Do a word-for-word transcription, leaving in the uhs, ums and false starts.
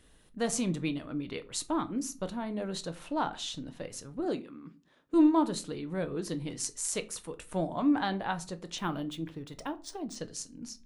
There seemed to be no immediate response, but I noticed a flush in the face of William, who modestly rose in his six-foot form and asked if the challenge included outside citizens.